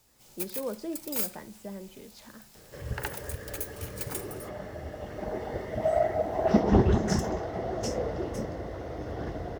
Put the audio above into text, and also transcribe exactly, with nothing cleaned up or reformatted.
也是我最近的反思和觉察。